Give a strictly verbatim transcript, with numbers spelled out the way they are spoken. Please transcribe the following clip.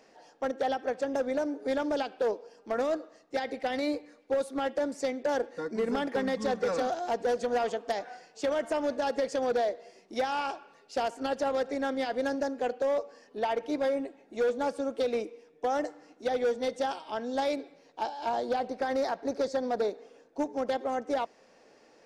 पण त्याला प्रचंड विलंब विलंब लागतो, म्हणून त्या ठिकाणी पोस्टमार्टम सेंटर निर्माण करण्याची अध्यक्ष अध्यक्ष आवश्यकता आहे। शेवटचा मुद्दा अध्यक्ष महोदय, या शासनाच्या वतीनं मी अभिनंदन करतो, लाडकी बहीण योजना सुरू केली, पण या योजनेच्या ऑनलाईन या ठिकाणी ऍप्लिकेशन मध्ये खूप मोठ्या प्रमाणात